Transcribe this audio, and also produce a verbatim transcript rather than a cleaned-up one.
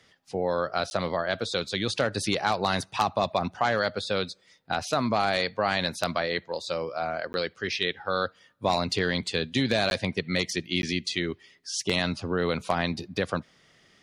for uh, some of our episodes. So you'll start to see outlines pop up on prior episodes, uh, some by Brian and some by April. So uh, I really appreciate her volunteering to do that. I think it makes it easy to scan through and find different